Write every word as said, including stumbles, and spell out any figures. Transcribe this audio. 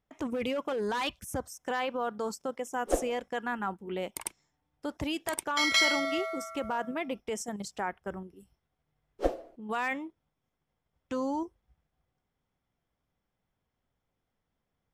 तो वीडियो को like, subscribe और दोस्तों के साथ शेयर करना ना भूले। तो थ्री तक काउंट करूँगी, उसके बाद मैं डिक्टेशन स्टार्ट करूँगी। One, to,